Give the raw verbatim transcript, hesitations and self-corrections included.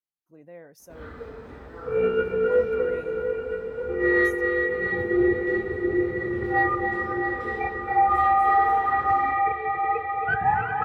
there. So the,